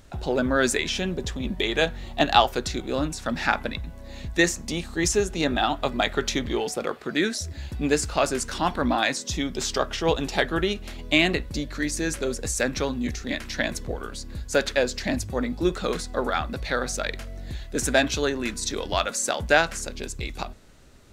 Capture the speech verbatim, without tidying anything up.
polymerization between beta and alpha tubulins from happening. This decreases the amount of microtubules that are produced, and this causes compromise to the structural integrity, and it decreases those essential nutrient transporters, such as transporting glucose around the parasite. This eventually leads to a lot of cell death, such as apoptosis.